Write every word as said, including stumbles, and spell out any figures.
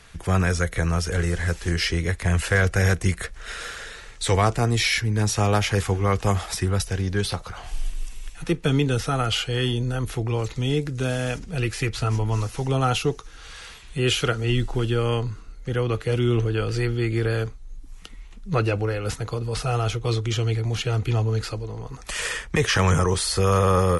van ezeken az elérhetőségeken, feltehetik. Szovátán is minden szálláshely foglalt a szilveszteri időszakra? Hát éppen minden szálláshely nem foglalt még, de elég szép számban vannak foglalások, és reméljük, hogy a, mire oda kerül, hogy az év végére nagyjából el lesznek adva a szállások, azok is, amiket most jelen pillanatban még szabadon vannak. Mégsem olyan rossz uh,